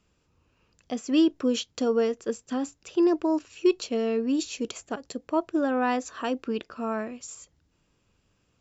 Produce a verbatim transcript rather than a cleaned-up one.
As we push towards a sustainable future, we should start to popularise hybrid cars.